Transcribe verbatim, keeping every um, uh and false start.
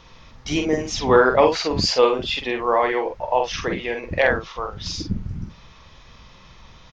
Demons were also sold to the Royal Australian Air Force.